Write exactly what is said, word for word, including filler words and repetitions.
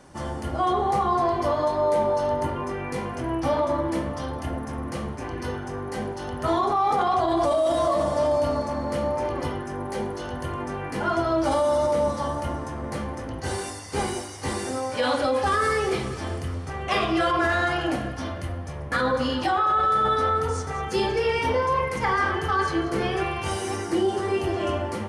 You're so fine, and you're mine. I'll be yours till the end of time, 'cause you make